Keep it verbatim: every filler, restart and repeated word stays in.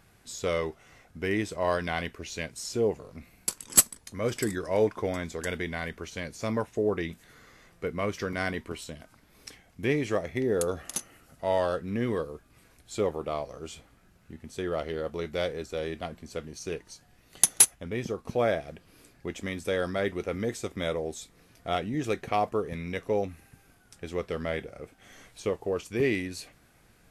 So these are ninety percent silver. Most of your old coins are going to be ninety percent. Some are forty, but most are ninety percent. These right here are newer silver dollars. You can see right here, I believe that is a nineteen seventy-six. And these are clad, which means they are made with a mix of metals. Uh, usually copper and nickel is what they're made of. So of course these